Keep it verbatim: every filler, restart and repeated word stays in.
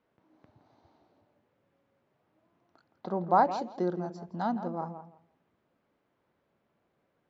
труба четырнадцать на два